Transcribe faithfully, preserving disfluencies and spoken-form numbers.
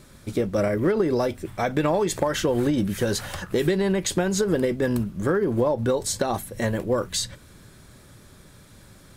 But I really like, I've been always partial to Lee because they've been inexpensive and they've been very well built stuff and it works.